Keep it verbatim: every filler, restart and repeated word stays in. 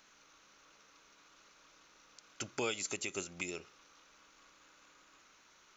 тупая дискотека сбер